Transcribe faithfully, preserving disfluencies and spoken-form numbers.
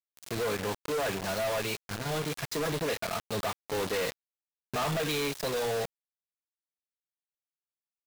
すごいろくわり、ななわり、ななわり、はちわりぐらいかなの学校で、まああんまりその、